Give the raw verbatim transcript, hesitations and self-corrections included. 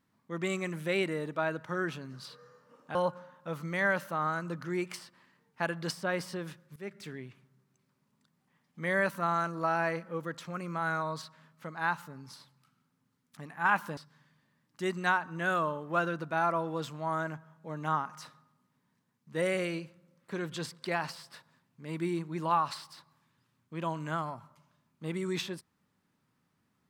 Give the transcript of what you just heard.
were being invaded by the Persians. At the Battle of Marathon, the Greeks had a decisive victory. Marathon lay over twenty miles from Athens, and Athens did not know whether the battle was won or not. They could have just guessed, maybe we lost, we don't know, maybe we should.